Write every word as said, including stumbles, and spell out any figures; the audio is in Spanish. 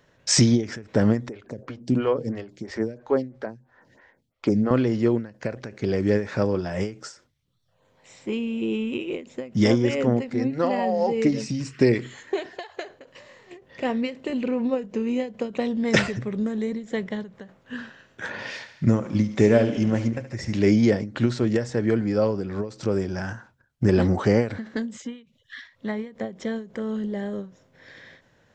Sí, exactamente, el capítulo en el que se da cuenta que no leyó una carta que le había dejado la ex. Sí, Y ahí es como exactamente, que, muy no, ¿qué flashero. hiciste? Cambiaste el rumbo de tu vida totalmente por no leer esa carta. No, literal, Sí, imagínate si leía, incluso ya se había olvidado del rostro de la, de la mujer. sí, la había tachado de todos lados.